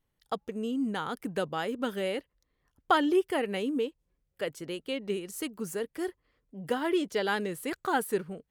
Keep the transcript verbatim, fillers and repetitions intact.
اپنی ناک دبائے بغیر پلی کرنئی میں کچرے کے ڈھیر سے گزر کر گاڑی چلانے سے قاصر ہوں۔